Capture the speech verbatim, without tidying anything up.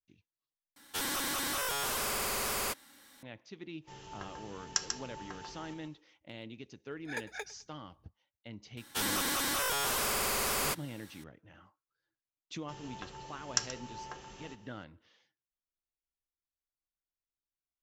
activity uh, or whatever your assignment, and you get to thirty minutes, stop and take the Where's my energy right now? Too often we just plow ahead and just get it done.